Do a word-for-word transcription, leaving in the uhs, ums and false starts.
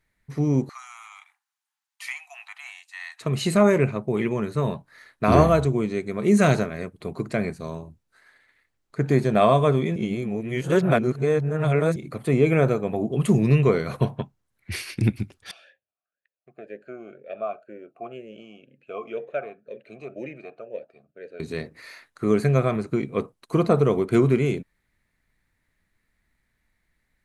부, 그 주인공들이 이제 처음 시사회를 하고 일본에서 네. 나와가지고 이제 이렇게 막 인사하잖아요. 보통 극장에서. 그때 이제 나와가지고 이, 뭐, 유저진 않는 할라 갑자기 얘기를 하다가 막 엄청 우는 거예요. 그러니까 이제 그 아마 그 본인이 이 여- 역할에 굉장히 몰입이 됐던 것 같아요. 그래서 이제 그걸 생각하면서 그 어, 그렇다더라고요. 배우들이